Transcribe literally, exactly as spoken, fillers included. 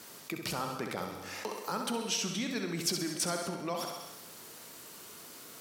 geplant begann. Anton studierte nämlich zu dem Zeitpunkt noch